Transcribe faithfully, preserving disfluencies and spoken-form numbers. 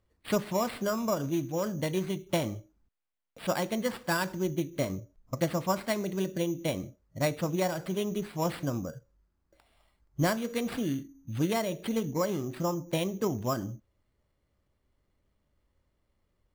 So first number we want, that is the ten. So I can just start with the ten. Okay, so first time it will print ten, right? So we are achieving the first number. Now you can see we are actually going from ten to one.